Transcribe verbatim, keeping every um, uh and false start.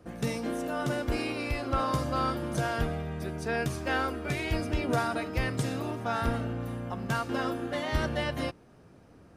Think it's gonna be a long, long time to touchdown brings me round again to find I'm not the man that